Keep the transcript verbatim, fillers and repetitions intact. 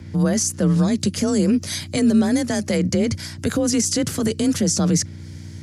West the right to kill him in the manner that they did because he stood for the interest of his